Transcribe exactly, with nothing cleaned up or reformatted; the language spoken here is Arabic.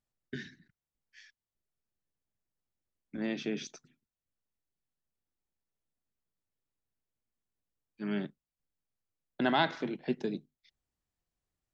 ماشي قشطة. تمام. انا معاك في الحتة دي.